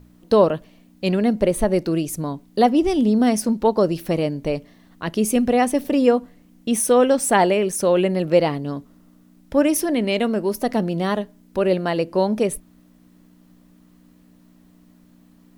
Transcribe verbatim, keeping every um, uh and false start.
Thor, en una empresa de turismo. La vida en Lima es un poco diferente. Aquí siempre hace frío y solo sale el sol en el verano. Por eso en enero me gusta caminar por el malecón que está